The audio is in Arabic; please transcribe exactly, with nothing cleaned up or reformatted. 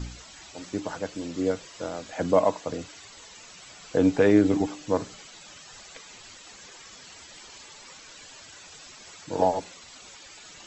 تنطيط وحاجات من ديت آه، بحبها اكتر يعني. انت ايه ظروفك برضه؟ رعب.